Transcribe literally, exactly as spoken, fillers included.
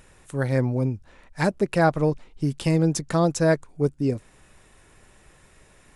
for him. When at the Capitol, he came into contact with the